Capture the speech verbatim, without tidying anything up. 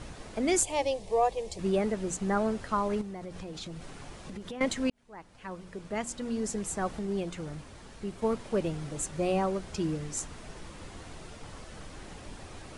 And this having brought him to the end of his melancholy meditation, he began to reflect how he could best amuse himself in the interim, before quitting this vale of tears.